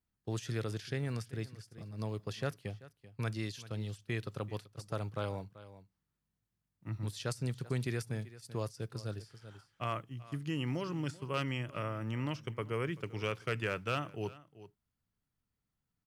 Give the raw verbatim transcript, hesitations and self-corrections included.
получили разрешение на строительство на новой площадке, надеясь, что они успеют отработать по старым правилам. Угу. Вот сейчас они в такой интересной ситуации оказались. А, Евгений, можем мы с вами а, немножко поговорить, так уже отходя, да, от